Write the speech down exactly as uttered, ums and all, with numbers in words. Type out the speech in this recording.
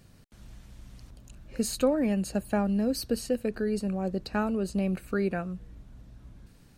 Historians have found no specific reason why the town was named Freedom.